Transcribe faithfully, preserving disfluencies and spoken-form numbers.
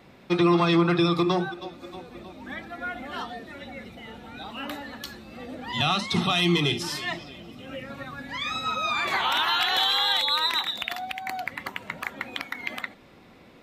മുന്നിട്ട് നിൽക്കുന്നു. Last five minutes.